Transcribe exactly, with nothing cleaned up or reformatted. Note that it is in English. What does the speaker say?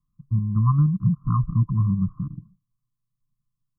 in Norman and South Oklahoma City.